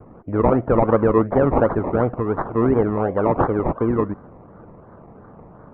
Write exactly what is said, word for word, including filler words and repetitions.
Durante l'opera di urgenza si può anche costruire il nuovo palazzo vescovile di